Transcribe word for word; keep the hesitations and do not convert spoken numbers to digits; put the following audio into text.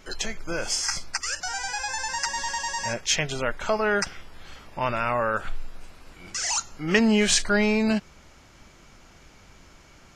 Or take this. And it changes our color on our menu screen.